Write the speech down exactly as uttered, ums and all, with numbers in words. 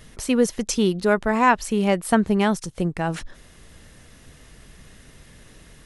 Perhaps he was fatigued, or perhaps he had something else to think of.